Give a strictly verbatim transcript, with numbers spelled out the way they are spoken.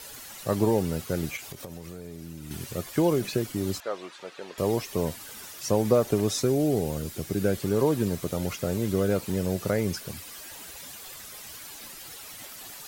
огромное количество. Там уже и актеры всякие высказываются на тему того, что солдаты ВСУ — это предатели Родины, потому что они говорят не на украинском.